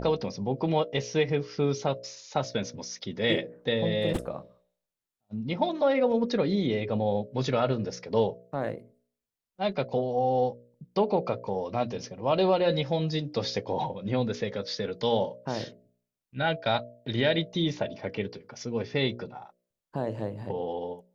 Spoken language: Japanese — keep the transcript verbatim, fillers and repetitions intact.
被ってます。僕も エスエフ サ、サスペンスも好きで、本当ですで、か？日本の映画ももちろんいい映画ももちろんあるんですけど、はい。なんかこう、どこかこう、なんていうんですかね、我々は日本人としてこう、日本で生活してると、はい。なんかリアリティさに欠けるというか、すごいフェイクな、はいはいはい。こう、